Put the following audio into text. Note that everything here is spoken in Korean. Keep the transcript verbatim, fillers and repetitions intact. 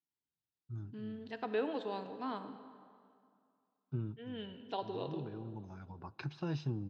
음, 음, 음. 약간 매운 거 좋아하는구나. 음, 음. 음, 나도, 너무 나도. 매운 거 말고 막 캡사이신